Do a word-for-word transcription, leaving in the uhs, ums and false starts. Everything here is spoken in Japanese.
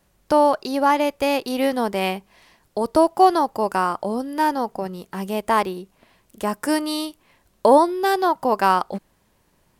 と言われているので、男の子が女の子にあげたり、逆に女の子が